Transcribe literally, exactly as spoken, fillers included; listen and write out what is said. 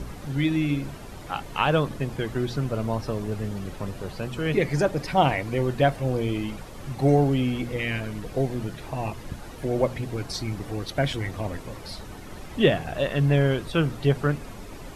really, I, I don't think they're gruesome, but I'm also living in the twenty-first century. Yeah, because at the time, they were definitely gory and over the top for what people had seen before, especially in comic books. Yeah, and they're sort of different